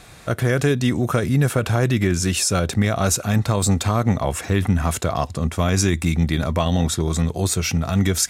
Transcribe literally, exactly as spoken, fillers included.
erklärte, die Ukraine verteidige sich seit mehr als tausend Tagen auf heldenhafte Art und Weise gegen den erbarmungslosen russischen Angriffskrieg